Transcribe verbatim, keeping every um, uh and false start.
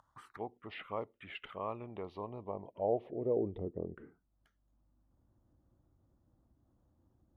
Ausdruck beschreibt die Strahlen der Sonne beim Auf- oder Untergang.